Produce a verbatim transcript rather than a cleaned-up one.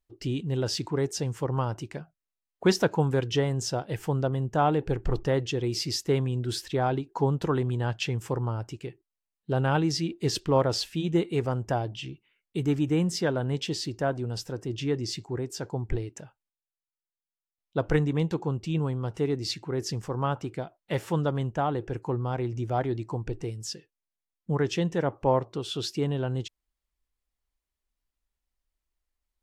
nella sicurezza informatica. Questa convergenza è fondamentale per proteggere i sistemi industriali contro le minacce informatiche. L'analisi esplora sfide e vantaggi ed evidenzia la necessità di una strategia di sicurezza completa. L'apprendimento continuo in materia di sicurezza informatica è fondamentale per colmare il divario di competenze. Un recente rapporto sostiene la necessità